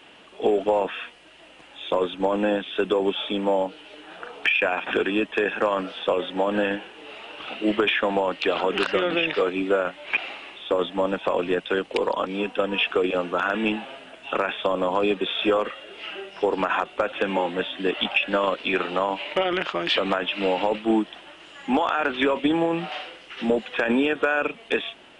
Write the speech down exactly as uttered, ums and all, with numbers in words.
اوقاف، سازمان صدا و سیما، شهرداری تهران، سازمان خوب شما، جهاد دانشگاهی و سازمان فعالیت‌های قرآنی دانشگاهیان و همین رسانه‌های بسیار پرمحبت ما مثل ایکنا، ایرنا و مجموعه ها بود. ما ارزیابیمون مبتنی بر